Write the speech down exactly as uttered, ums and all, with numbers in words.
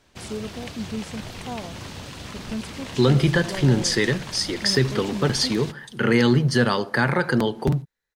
L'entitat financera, si accepta l'operació, realitzarà el càrrec en el compte